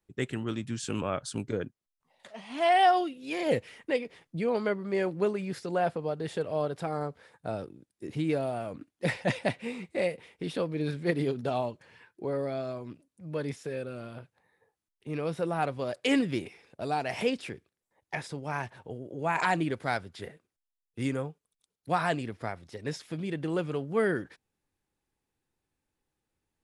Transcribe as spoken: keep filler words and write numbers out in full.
they can really do some uh, some good. Hell yeah, nigga! You don't remember me and Willie used to laugh about this shit all the time. Uh, he um he showed me this video, dog, where um buddy said uh you know it's a lot of uh envy, a lot of hatred as to why why I need a private jet. You know why I need a private jet. This is for me to deliver the word.